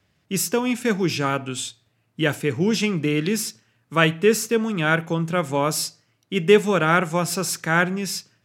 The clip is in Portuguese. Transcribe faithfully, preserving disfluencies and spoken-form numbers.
estão enferrujados, e a ferrugem deles vai testemunhar contra vós e devorar vossas carnes